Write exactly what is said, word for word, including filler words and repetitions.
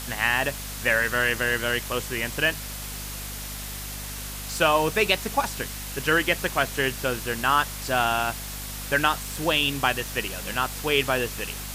had very, very, very, very close to the incident. So they get sequestered. The jury gets sequestered, so they're not uh, they're not swayed by this video. They're not swayed by this video.